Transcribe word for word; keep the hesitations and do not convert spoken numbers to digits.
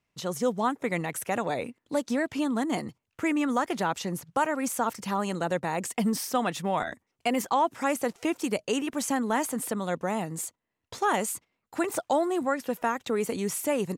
you'll want for your next getaway, like European linen, premium luggage options, buttery soft Italian leather bags, and so much more. And is all priced at fifty to eighty percent less than similar brands. Plus, Quince only works with factories that use safe and